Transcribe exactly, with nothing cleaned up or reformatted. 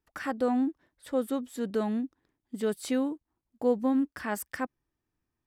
खादं सजुब जुदं जचीउ गबोम खाजखाब।